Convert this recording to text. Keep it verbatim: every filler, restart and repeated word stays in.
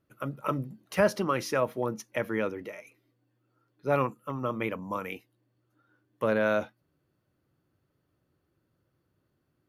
I'm I'm testing myself once every other day because I don't I'm not made of money, but uh,